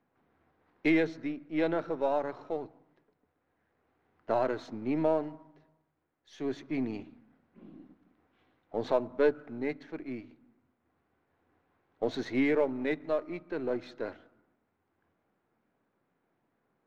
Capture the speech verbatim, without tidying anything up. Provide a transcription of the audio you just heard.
U is die enige ware God. Daar is niemand soos U nie. Ons aanbid net vir U. Ons is hier om net na U te luister.